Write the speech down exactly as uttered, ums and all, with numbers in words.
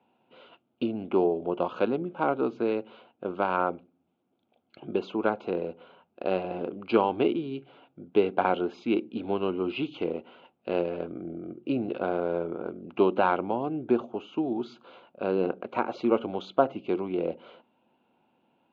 این دو مداخله میپردازه و به صورت جامعی به بررسی ایمونولوژیک این دو درمان، به خصوص تأثیرات مثبتی که روی